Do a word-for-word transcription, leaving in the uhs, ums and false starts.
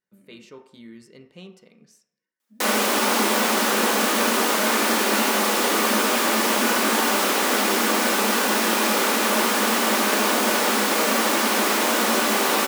facial cues in paintings.